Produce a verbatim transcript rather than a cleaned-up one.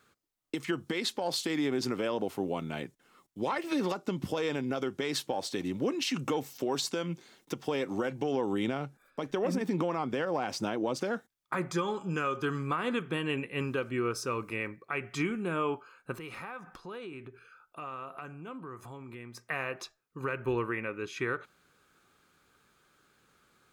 if your baseball stadium isn't available for one night, why do they let them play in another baseball stadium? Wouldn't you go force them to play at Red Bull Arena? Like, there wasn't anything going on there last night, was there? I don't know. There might have been an N W S L game. I do know that they have played uh, a number of home games at Red Bull Arena this year.